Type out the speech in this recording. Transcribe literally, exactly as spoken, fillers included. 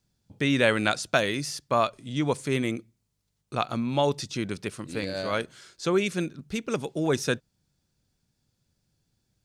be there in that space, but you were feeling like a multitude of different things, yeah. right? So even people have always said